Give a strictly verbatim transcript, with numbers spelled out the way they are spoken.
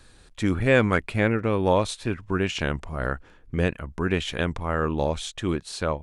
To him, a Canada lost to the British Empire meant a British Empire lost to itself.